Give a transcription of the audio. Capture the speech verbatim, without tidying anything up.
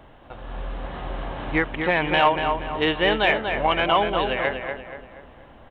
Your pretend Mel is in there, one and only there.